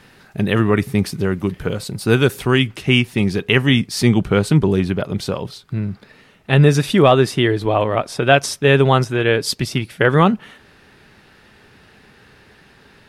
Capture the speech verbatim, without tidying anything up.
and everybody thinks that they're a good person. So they're the three key things that every single person believes about themselves. Mm. And there's a few others here as well, right? So that's they're the ones that are specific for everyone.